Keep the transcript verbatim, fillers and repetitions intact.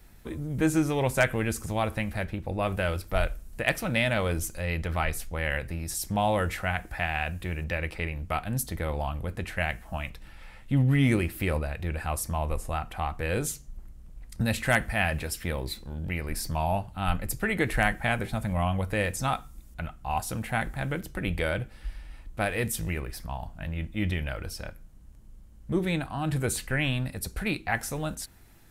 This is a little sacrilegious because a lot of ThinkPad people love those, but the X one Nano is a device where the smaller trackpad, due to dedicating buttons to go along with the track point, you really feel that due to how small this laptop is. And this trackpad just feels really small. Um, it's a pretty good trackpad, there's nothing wrong with it. It's not an awesome trackpad, but it's pretty good. But it's really small, and you, you do notice it. Moving on to the screen, it's a pretty excellent